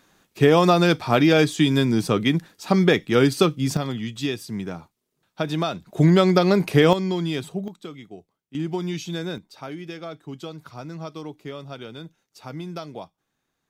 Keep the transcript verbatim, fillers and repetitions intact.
개헌안을 발의할 수 있는 의석인 삼백십 석 이상을 유지했습니다. 하지만 공명당은 개헌 논의에 소극적이고 일본 유신에는 자위대가 교전 가능하도록 개헌하려는 자민당과